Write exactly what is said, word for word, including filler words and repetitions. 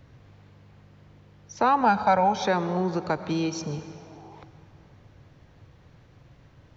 самая хорошая музыка песни